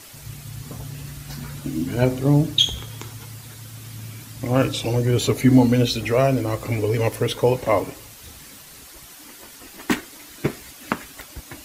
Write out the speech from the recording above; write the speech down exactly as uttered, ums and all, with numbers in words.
Bathroom. Alright, so I'm going to give this a few more minutes to dry, and then I'll come relieve my first coat of poly.